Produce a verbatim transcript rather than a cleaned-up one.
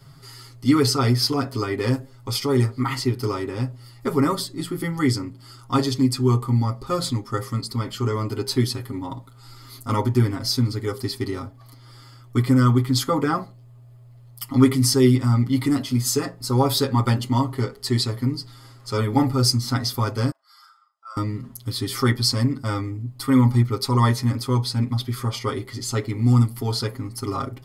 The U S A, slight delay there. Australia, massive delay there. Everyone else is within reason. I just need to work on my personal preference to make sure they're under the two second mark. And I'll be doing that as soon as I get off this video. We can, uh, we can scroll down and we can see um, you can actually set. So I've set my benchmark at two seconds. So only one person's satisfied there. Um, this is three percent. Um, twenty-one people are tolerating it and twelve percent must be frustrated because it's taking more than four seconds to load.